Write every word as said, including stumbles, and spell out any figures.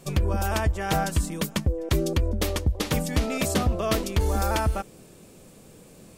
you are just you. If you need somebody, wapa.